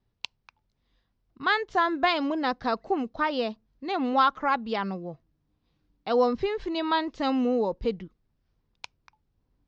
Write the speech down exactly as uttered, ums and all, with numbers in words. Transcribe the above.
Mantam bɛn mu na Kakum Kwaeɛ ne mmoa korabea no wɔ. Ɛwɔ mfimfini mantam mu wɔ Pedu.